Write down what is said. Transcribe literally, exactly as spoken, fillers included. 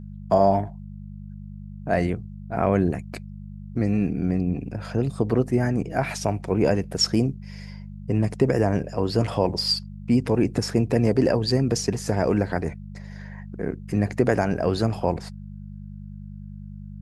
اه. ايوه. اقول لك، من من خلال خبرتي يعني احسن طريقة للتسخين انك تبعد عن الاوزان خالص. في طريقة تسخين تانية بالاوزان بس لسه هقول لك عليها. انك تبعد عن الاوزان خالص.